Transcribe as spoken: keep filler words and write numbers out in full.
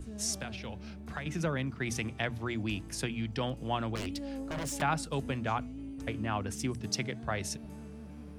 special. Prices are increasing every week, so you don't want to wait. Go to S A S Open dot right now to see what the ticket price is.